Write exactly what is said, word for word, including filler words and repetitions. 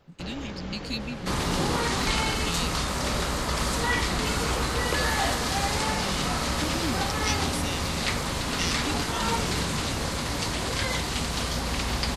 It doesn't have to, it could be